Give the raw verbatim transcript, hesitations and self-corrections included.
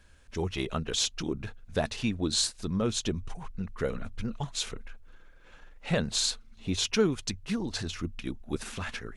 Georgie understood that he was the most important grown-up in Oxford. Hence, he strove to gild his rebuke with flattery.